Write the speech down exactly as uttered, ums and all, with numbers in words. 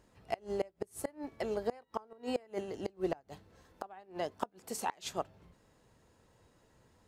بالسن الغير قانونيه للولاده، طبعا قبل تسعة اشهر